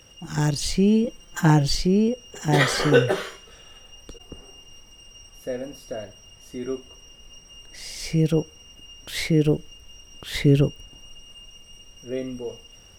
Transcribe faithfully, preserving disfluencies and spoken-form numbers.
Arshi, Arshi, Arshi. Seventh star, Shiruk. Shiruk, Shiruk, Shiruk. Rainbow.